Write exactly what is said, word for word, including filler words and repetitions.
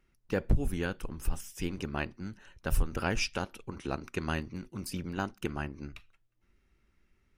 Der Powiat umfasst zehn Gemeinden, davon drei Stadt- und Landgemeinden und sieben Landgemeinden.